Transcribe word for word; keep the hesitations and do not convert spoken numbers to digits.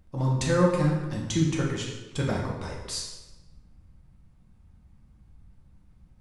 a Montero cap, and two Turkish tobacco pipes.